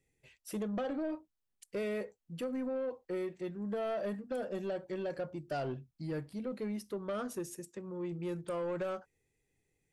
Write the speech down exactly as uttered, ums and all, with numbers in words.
Sin embargo, eh, yo vivo en, en una, en una, en la, en la capital y aquí lo que he visto más es este movimiento ahora